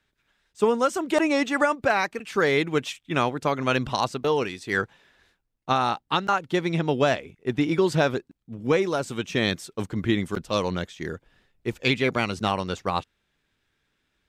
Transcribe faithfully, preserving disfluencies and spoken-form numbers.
So unless I'm getting A J Brown back in a trade, which, you know, we're talking about impossibilities here, uh, I'm not giving him away. The Eagles have way less of a chance of competing for a title next year if A J Brown is not on this roster.